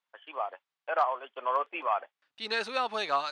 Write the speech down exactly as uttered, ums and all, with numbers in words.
ရှိပါတယ်အဲ့ဒါကိုလည်းကျွန်တော်တို့သိပါတယ်ပြည်နယ်အစိုးရအဖွဲ့က